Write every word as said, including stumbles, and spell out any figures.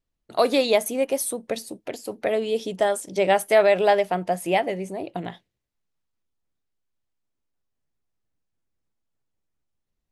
Oye, y así de que súper, súper, súper viejitas, ¿llegaste a ver la de fantasía de Disney o no?